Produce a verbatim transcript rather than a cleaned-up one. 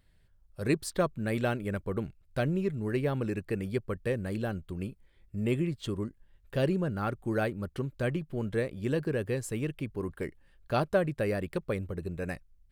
Ripstop nylon எனப்படும் தண்ணீர் நுழையாமலிருக்க நெய்யப்பட்ட நைலான் துணி, நெகிழிச் சுருள், கரிம நார்க்குழாய் மற்றும் தடி போன்ற இலகுரக செயற்கைப் பொருட்கள் காத்தாடி தயாரிக்கப் பயன்படுகின்றன.